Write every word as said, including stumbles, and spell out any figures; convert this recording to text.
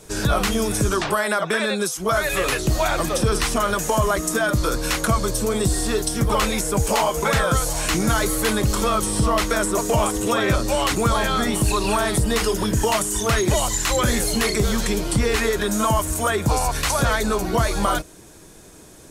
Immune to the brain, I've been in this weather. I'm just trying to ball like Tether. Come between the shit, you gon' need some Paul Bears. Knife in the club, sharp as a boss player. We don't beef for lames, nigga, we boss slayers. Beef, nigga, you can get it in all flavors. China white, my